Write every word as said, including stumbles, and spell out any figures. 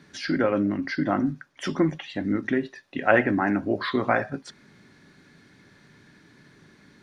Schülerinnen und Schülern zukünftig ermöglicht, die allgemeine Hochschulreife zu